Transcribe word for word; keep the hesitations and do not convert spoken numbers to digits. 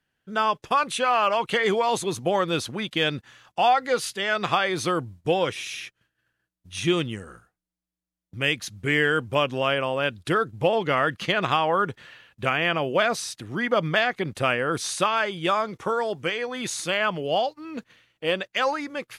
Now punch out. Okay, who else was born this weekend? August Anheuser-Busch Junior Makes beer, Bud Light, all that. Dirk Bogarde, Ken Howard, Diana West, Reba McEntire, Cy Young, Pearl Bailey, Sam Walton, and Ellie McPherson.